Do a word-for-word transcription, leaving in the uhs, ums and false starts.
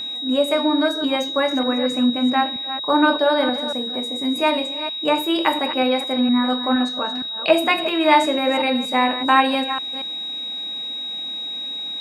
diez segundos y después lo vuelves a intentar con otro de los aceites esenciales y así hasta que hayas terminado con los cuatro. Esta actividad se debe realizar varias